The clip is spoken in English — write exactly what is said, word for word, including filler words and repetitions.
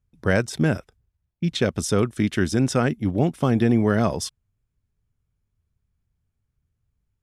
Brad Smith. Each episode features insight you won't find anywhere else.